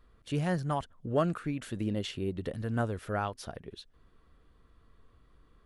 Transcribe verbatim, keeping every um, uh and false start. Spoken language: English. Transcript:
She has not one creed for the initiated and another for outsiders.